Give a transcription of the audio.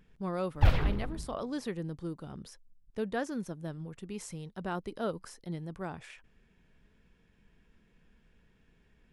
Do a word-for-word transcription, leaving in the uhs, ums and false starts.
Moreover, I never saw a lizard in the blue gums, though dozens of them were to be seen about the oaks and in the brush.